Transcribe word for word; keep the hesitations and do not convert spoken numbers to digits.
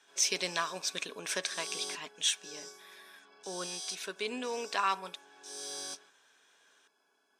hier den Nahrungsmittelunverträglichkeiten spielen. Und die Verbindung Darm und